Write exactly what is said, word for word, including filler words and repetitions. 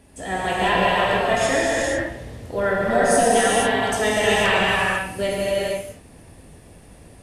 um, like that with acupressure, or more so now, the time that I have with